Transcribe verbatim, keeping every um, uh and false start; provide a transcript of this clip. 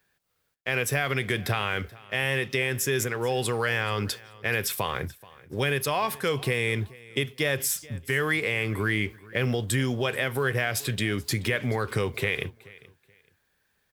and it's having a good time, and it dances and it rolls around, and it's fine. When it's off cocaine, it gets very angry and will do whatever it has to do to get more cocaine.